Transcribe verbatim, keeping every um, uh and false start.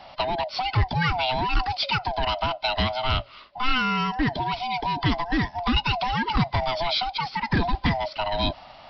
あの、それが怖いのよ。悪くチケット取れたっていう感じで、まあ、まあ、この日に公開で、まあ、誰か頼めなかったんで、それ集中すると思ったんですけどね。